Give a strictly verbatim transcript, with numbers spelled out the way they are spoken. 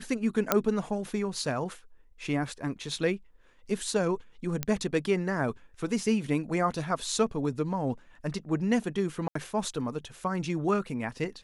think you can open the hole for yourself?" she asked anxiously. "If so, you had better begin now, for this evening we are to have supper with the mole, and it would never do for my foster-mother to find you working at it."